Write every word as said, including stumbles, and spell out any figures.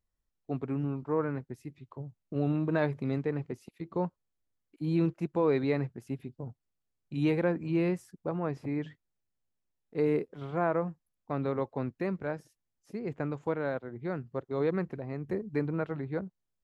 cumplir un rol en específico, un- una vestimenta en específico y un tipo de vida en específico. Y es, gra- y es, vamos a decir, eh, raro cuando lo contemplas, sí, estando fuera de la religión, porque obviamente la gente dentro de una religión